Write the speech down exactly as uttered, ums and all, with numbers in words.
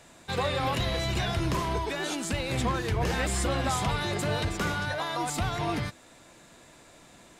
Entschuldigung, bis zum Laut.